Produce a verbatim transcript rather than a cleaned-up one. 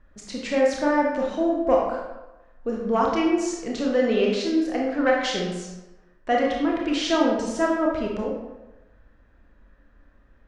is to transcribe the whole book, with blottings, interlineations, and corrections, that it might be shown to several people,